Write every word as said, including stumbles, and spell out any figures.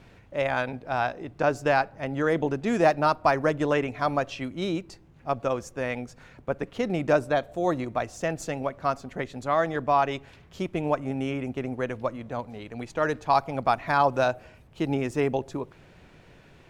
And uh, it does that, and you're able to do that not by regulating how much you eat of those things, but the kidney does that for you by sensing what concentrations are in your body, keeping what you need, and getting rid of what you don't need. And we started talking about how the kidney is able to